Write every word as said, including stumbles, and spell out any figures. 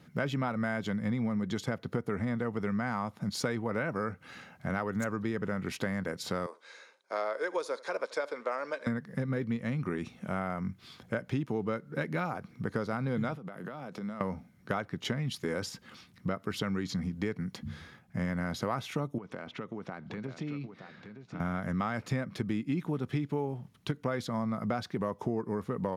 As you might imagine, anyone would just have to put their hand over their mouth and say whatever, and I would never be able to understand it. So uh, it was a kind of a tough environment, and it, it made me angry um, at people, but at God, because I knew enough about God to know God could change this, but for some reason he didn't. And uh, so I struggled with that. I struggled with identity. Struggled with identity. Uh, and my attempt to be equal to people took place on a basketball court or a football